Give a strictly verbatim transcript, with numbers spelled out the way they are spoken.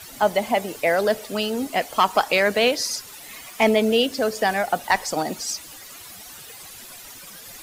of the Heavy Airlift Wing at Papa Air Base, and the NATO Center of Excellence